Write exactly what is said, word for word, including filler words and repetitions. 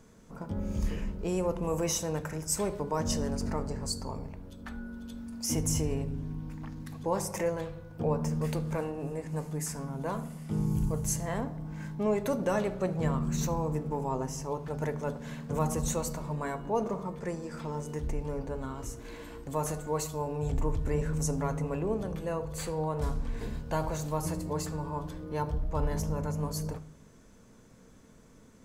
І от ми вийшли на крильцо і побачили насправді Гостомель. Всі ці постріли, от, отут про них написано, да? Оце. Ну і тут далі по днях, що відбувалося. От, наприклад, двадцять шостого моя подруга приїхала з дитиною до нас, двадцять восьмого мій друг приїхав забрати малюнок для аукціону, також двадцять восьмого я понесла розносити